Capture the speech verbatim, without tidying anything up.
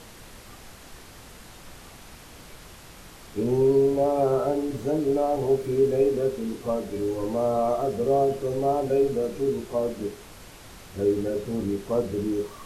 إنا أنزلناه في ليلة القدر وما أدراك ما ليلة القدر ليلة القدر